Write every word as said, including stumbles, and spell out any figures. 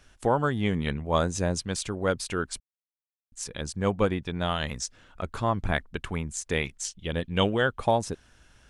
Former Union was, as Mister Webster explains, as nobody denies, a compact between states, yet it nowhere calls it